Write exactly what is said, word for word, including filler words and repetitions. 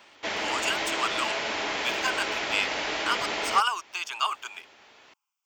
భోజనం చివర్లో పెరుగన్నం తింటే నాకు చాలా ఉత్తేజంగా ఉంటుంది.